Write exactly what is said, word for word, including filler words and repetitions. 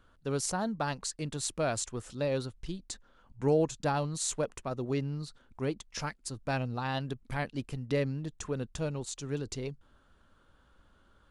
There are sandbanks interspersed with layers of peat, broad downs swept by the winds, great tracts of barren land apparently condemned to an eternal sterility.